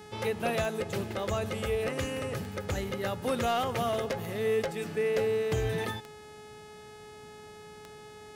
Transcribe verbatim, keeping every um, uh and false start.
के दयाल जोता वालिए मैया बुलावा भेज दे।